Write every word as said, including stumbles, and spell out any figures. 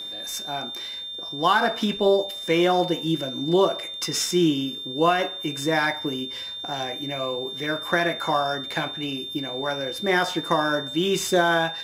this. Um, a lot of people fail to even look to see what exactly, uh, you know, their credit card company, you know, whether it's MasterCard, Visa,